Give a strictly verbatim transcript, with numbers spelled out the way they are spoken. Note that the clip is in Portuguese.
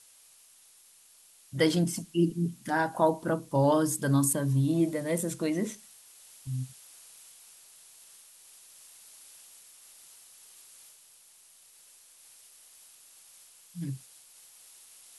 Da gente se perguntar qual o propósito da nossa vida, né? Essas coisas. Hum.